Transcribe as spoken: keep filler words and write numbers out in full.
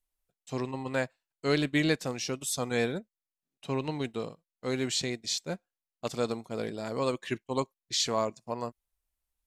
torunu mu ne? Öyle biriyle tanışıyordu Sanuer'in. Torunu muydu? Öyle bir şeydi işte. Hatırladığım kadarıyla abi. O da bir kriptolog işi vardı falan.